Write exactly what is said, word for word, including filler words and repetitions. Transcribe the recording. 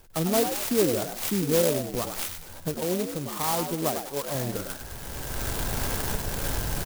Unlike Celia, she rarely blushed, and only from high delight or anger.